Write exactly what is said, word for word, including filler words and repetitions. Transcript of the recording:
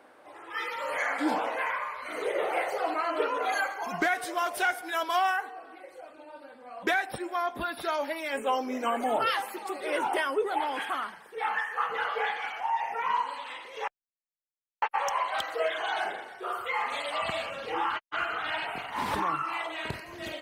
Bet you won't touch me no more. Bet you won't put your hands on me no more. Sit your ass down. We went a long time. Come on.